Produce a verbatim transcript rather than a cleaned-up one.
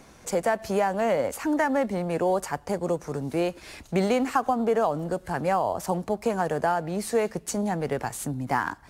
제자 B양을 상담을 빌미로 자택으로 부른 뒤 밀린 학원비를 언급하며 성폭행하려다 미수에 그친 혐의를 받습니다.